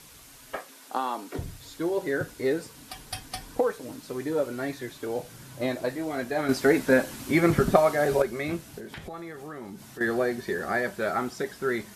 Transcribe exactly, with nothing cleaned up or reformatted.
Um, stool here is porcelain, so we do have a nicer stool. And I do want to demonstrate that even for tall guys like me, there's plenty of room for your legs here. I have to, I'm six three,